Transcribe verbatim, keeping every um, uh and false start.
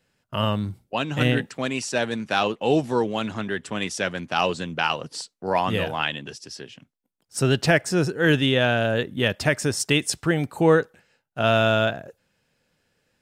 Um, one hundred twenty-seven thousand, over one hundred twenty-seven thousand ballots were on yeah. the line in this decision. So the Texas or the, uh, yeah, Texas State Supreme Court, uh,